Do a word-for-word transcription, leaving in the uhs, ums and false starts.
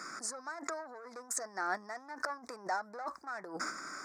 Zomato ಹೋಲ್ಡಿಂಗ್ಸನ್ನು ನನ್ನ ಅಕೌಂಟಿಂದ block ಮಾಡು.